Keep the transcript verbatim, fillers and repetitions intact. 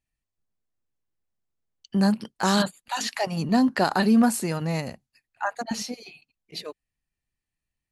なんああ、確かになんかありますよね。新しいでしょ